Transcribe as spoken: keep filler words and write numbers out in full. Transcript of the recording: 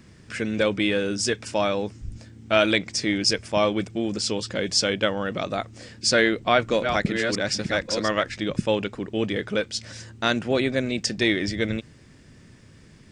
there'll be a zip file, uh, link to a zip file with all the source code, so don't worry about that. So I've got a package called S F X, and I've actually got a folder called audio clips, and what you're going to need to do is you're going to need